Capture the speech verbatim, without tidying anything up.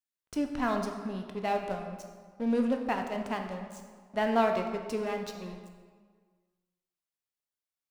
Two pounds of meat without bones. Remove the fat and tendons, then lard it with two anchovies.